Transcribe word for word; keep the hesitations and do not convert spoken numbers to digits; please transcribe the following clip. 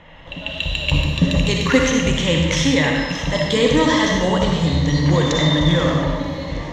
It quickly became clear that Gabriel had more in him than wood and manure.